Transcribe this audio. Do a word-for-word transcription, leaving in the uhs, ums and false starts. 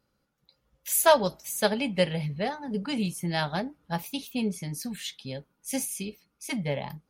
Tessaweḍ tesseɣli-d rrehba deg wid yettnaɣen ɣef tikti-nsen s ubeckiḍ, s ssif, s ddreɛ.